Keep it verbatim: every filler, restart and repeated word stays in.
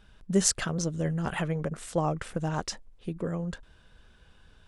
"This comes of their not having been flogged for that," he groaned.